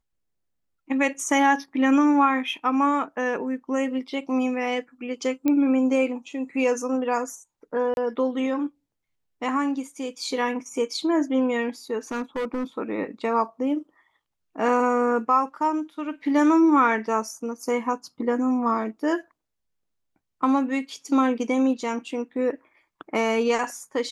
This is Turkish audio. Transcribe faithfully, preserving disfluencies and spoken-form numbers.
Evet, seyahat planım var ama e, uygulayabilecek miyim veya yapabilecek miyim emin değilim. Çünkü yazın biraz e, doluyum ve hangisi yetişir hangisi yetişmez bilmiyorum, istiyorsan sorduğun soruyu cevaplayayım. E, Balkan turu planım vardı, aslında seyahat planım vardı ama büyük ihtimal gidemeyeceğim çünkü e, yaz